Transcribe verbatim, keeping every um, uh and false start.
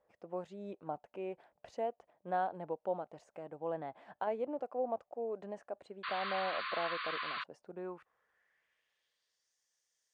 tvoří matky před, na nebo po mateřské dovolené. A jednu takovou matku dneska přivítáme právě tady u nás ve studiu.